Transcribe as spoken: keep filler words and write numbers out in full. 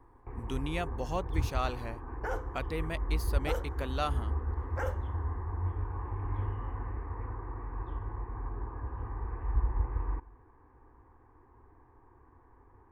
ਦੁਨੀਆ ਬਹੁਤ ਵਿਸ਼ਾਲ ਹੈ ਅਤੇ ਮੈਂ ਇਸ ਸਮੇਂ ਇਕੱਲਾ ਹਾਂ।